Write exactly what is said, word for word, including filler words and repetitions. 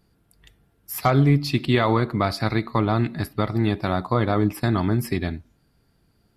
Zaldi txiki hauek baserriko lan ezberdinetarako erabiltzen omen ziren.